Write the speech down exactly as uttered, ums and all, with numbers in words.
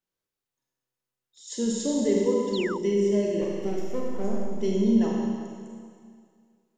Ce sont des vautours, des aigles, des faucons, des minans.